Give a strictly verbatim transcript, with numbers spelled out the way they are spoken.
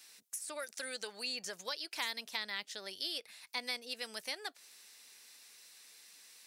sort through the weeds of what you can and can actually eat. And then even within the